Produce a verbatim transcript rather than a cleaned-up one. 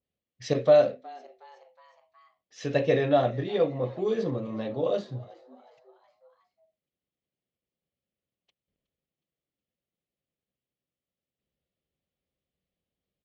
Você pa você tá querendo abrir alguma coisa, mano, um negócio?